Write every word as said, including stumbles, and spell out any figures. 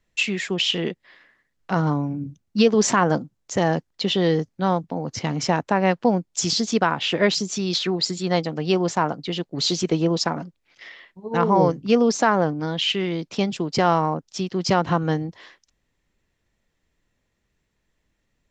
叙述是，嗯，耶路撒冷，这就是那帮我想一下，大概不几世纪吧，十二世纪、十五世纪那种的耶路撒冷，就是古世纪的耶路撒冷。然后哦，耶路撒冷呢是天主教、基督教他们